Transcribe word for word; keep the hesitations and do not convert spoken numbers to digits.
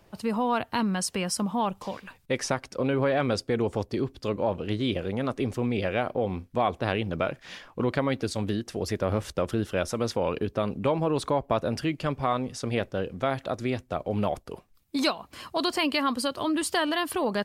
Att vi har M S B som har koll. Exakt, och nu har ju M S B då fått i uppdrag av regeringen att informera om vad allt det här innebär. Och då kan man ju inte som vi två sitta och höfta och frifräsa med svar, utan de har då skapat en trygg kampanj som heter Värt att veta om NATO. Ja, och då tänker han på så att om du ställer en fråga